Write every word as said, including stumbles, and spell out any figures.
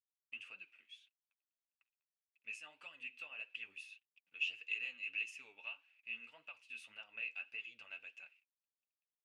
Une fois de plus. Mais c'est encore une victoire à la Pyrrhus. Le chef Hélène est blessé au bras et une grande partie de son armée a péri dans la bataille.